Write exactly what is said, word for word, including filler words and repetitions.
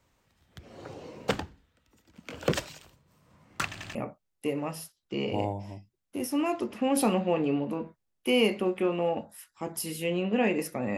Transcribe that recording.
やってまして、で、その後本社の方に戻って、東京のはちじゅうにんぐらいですかね。